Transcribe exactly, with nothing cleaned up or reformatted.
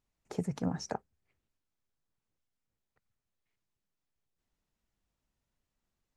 気づきました。